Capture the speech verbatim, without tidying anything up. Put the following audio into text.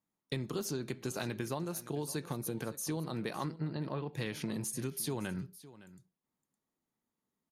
In Brüssel gibt es eine besonders große Konzentration an Beamten in europäischen Institutionen.